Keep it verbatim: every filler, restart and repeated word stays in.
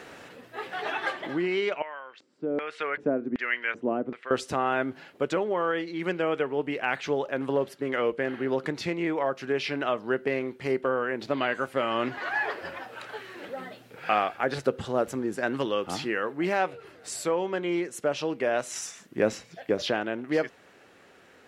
We are so, so excited to be doing this live for the first time. But don't worry, even though there will be actual envelopes being opened, we will continue our tradition of ripping paper into the microphone. Uh, I just have to pull out some of these envelopes huh? here. We have so many special guests. Yes, yes, Shannon. We have